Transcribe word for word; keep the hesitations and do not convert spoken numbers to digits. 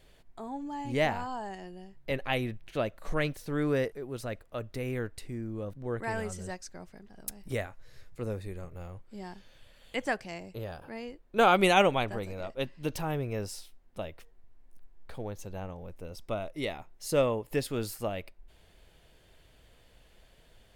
Oh my yeah. god. And I like cranked through it. It was like a day or two of working Riley's on Riley's his it. ex-girlfriend, by the way. Yeah. For those who don't know. Yeah. It's okay. Yeah. Right? No, I mean, I don't mind That's bringing okay. it up. It, the timing is like coincidental with this, but yeah. So this was like